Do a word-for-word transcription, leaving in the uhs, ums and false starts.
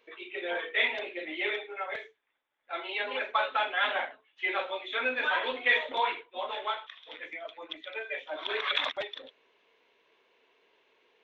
y que me detengan y que me lleven de una vez. A mí ya no me falta nada. Si en las condiciones de salud que estoy, no lo aguanto, porque si en las condiciones de salud que me encuentro,